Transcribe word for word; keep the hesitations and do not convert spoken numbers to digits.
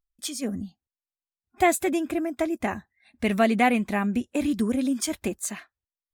decisioni. Test di incrementalità per validare entrambi e ridurre l'incertezza.